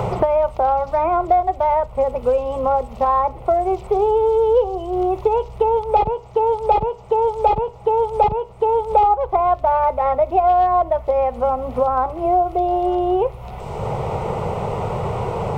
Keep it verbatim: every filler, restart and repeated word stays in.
Sail around and about to the greenwood side for the sea. Ticking, ticking, ticking, ticking, ticking, never have I done it here, and the seventh one you'll be.